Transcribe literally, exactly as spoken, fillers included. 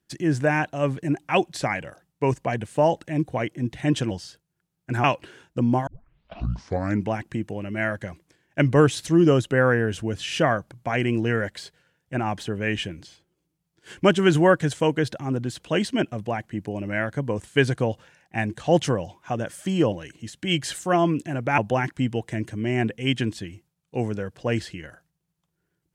is that of an outsider, both by default and quite intentional, and how the mark find black people in America and burst through those barriers with sharp, biting lyrics and observations. Much of his work has focused on the displacement of black people in America, both physical and cultural, how that feel. He speaks from and about how black people can command agency over their place here.